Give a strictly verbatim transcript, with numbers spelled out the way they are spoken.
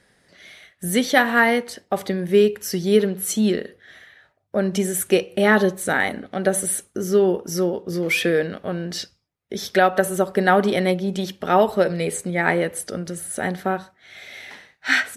Sicherheit auf dem Weg zu jedem Ziel und dieses Geerdetsein. Und das ist so, so, so schön. Und ich glaube, das ist auch genau die Energie, die ich brauche im nächsten Jahr jetzt. Und das ist einfach